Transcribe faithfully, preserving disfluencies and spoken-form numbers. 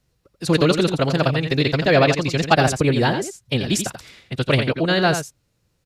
sobre todo los que los compramos en la página de Nintendo directamente, había varias condiciones para las prioridades en la lista. Entonces, por ejemplo, una de las